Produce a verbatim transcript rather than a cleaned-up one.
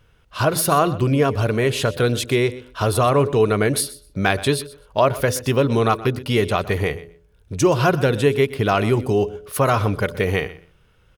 ہر سال دنیا بھر میں شطرنج کے ہزاروں ٹورنامنٹس، میچز اور فیسٹیول منعقد کیے جاتے ہیں جو ہر درجے کے کھلاڑیوں کو فراہم کرتے ہیں۔